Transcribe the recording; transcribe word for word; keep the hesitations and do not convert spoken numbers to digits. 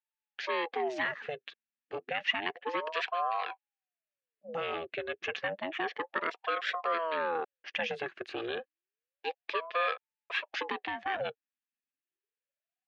Ten zachwyt był pierwszy elektrozyk mnie, bo kiedy przeczytałem tę książkę po raz pierwszy, byłem szczerze zachwycony i kiedy się przygotowałem